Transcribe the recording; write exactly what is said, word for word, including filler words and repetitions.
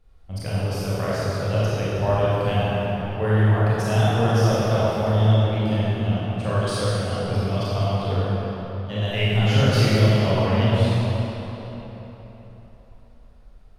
That's gonna list their prices, but that's a big part of kind of where your market's at. We're in Southern California, we can, you know, charge a certain amount 'cause most homes are in the eight hundred to two million dollar range, so